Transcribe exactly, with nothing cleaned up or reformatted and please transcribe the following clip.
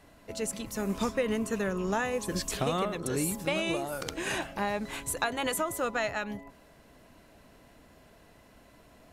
It just keeps on popping into their lives just and taking them to leave space. Them alone. Um, so, and then it's also about um,